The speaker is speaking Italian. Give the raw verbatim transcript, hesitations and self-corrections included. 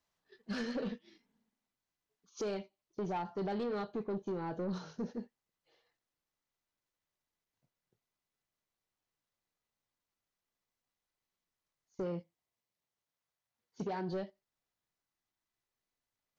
Sì, esatto, e da lì non ho più continuato. Sì, si piange?